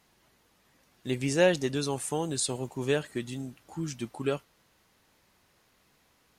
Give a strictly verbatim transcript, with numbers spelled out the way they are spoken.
Les visages des deux enfants ne sont recouverts que d'une couche de couleur pâle.